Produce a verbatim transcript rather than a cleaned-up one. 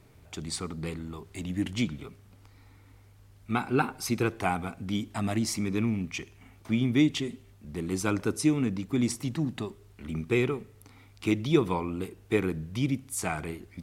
di Sordello e di Virgilio. Ma là si trattava di amarissime denunce, qui invece dell'esaltazione di quell'istituto, l'impero, che Dio volle per dirizzare